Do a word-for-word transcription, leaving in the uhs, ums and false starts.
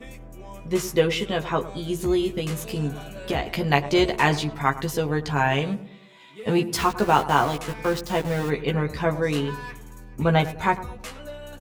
this notion of how easily things can get connected as you practice over time. And we talk about that, like the first time we were in recovery, when I practiced